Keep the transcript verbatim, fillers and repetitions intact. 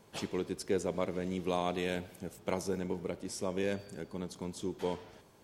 či politické zabarvení vlád je v Praze nebo v Bratislavě. Konec konců po